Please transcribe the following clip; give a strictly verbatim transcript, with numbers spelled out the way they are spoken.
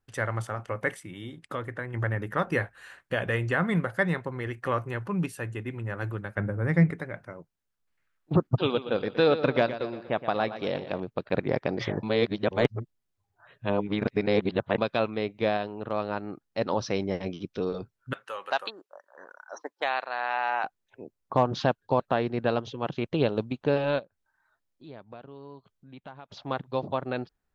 bicara masalah proteksi, kalau kita nyimpannya di cloud ya nggak ada yang jamin. Bahkan yang pemilik cloudnya pun bisa jadi menyalahgunakan datanya kan kita nggak tahu. Betul, betul. Itu tergantung siapa lagi yang kami pekerjakan di sini. Mbak Japai, Birtine Japai bakal megang ruangan N O C-nya gitu. Betul, betul. Tapi secara konsep kota ini dalam smart city ya lebih ke, iya baru di tahap smart governance